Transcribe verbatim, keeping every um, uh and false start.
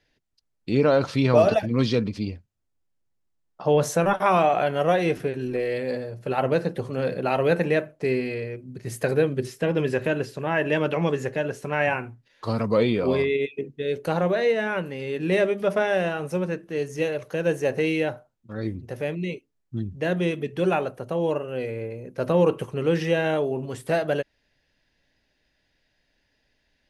ايه رأيك فيها بقول لك، والتكنولوجيا اللي فيها؟ هو الصراحة أنا رأيي في ال- في العربيات التكنو... العربيات اللي هي بت... بتستخدم بتستخدم الذكاء الاصطناعي، اللي هي مدعومة بالذكاء الاصطناعي يعني. كهربائية، اه. والكهربائية يعني اللي هي بيبقى فيها أنظمة الزي... القيادة الذاتية. ايوه. أنت فاهمني؟ مم. ده ب... بتدل على التطور، آه، تطور التكنولوجيا والمستقبل.